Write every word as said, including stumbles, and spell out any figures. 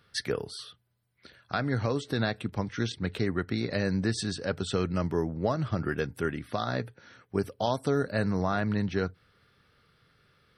skills. I'm your host and acupuncturist, McKay Rippey, and this is episode number one hundred thirty-five with author and Lyme Ninja